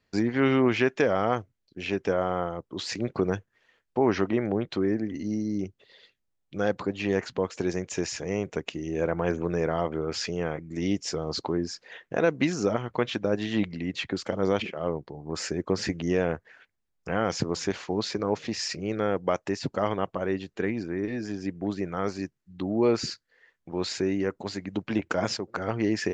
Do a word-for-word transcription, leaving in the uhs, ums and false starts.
Inclusive o G T A, G T A o cinco, né? Pô, eu joguei muito ele e na época de Xbox trezentos e sessenta, que era mais vulnerável assim a glitch, as coisas, era bizarra a quantidade de glitch que os caras achavam, pô. Você conseguia, ah, se você fosse na oficina, batesse o carro na parede três vezes e buzinasse duas, você ia conseguir duplicar seu carro e aí você